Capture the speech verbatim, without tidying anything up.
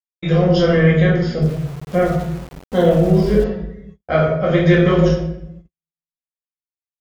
les grandes américaines sont peintes en rouge avec des bords